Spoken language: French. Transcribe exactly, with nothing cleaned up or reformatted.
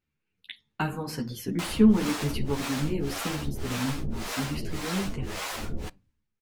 Avant sa dissolution, elle était subordonnée au service de la maintenance industrielle terrestre.